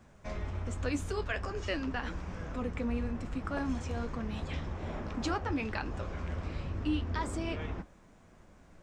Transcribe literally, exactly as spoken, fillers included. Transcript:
Estoy súper contenta porque me identifico demasiado con ella. Yo también canto. Y hace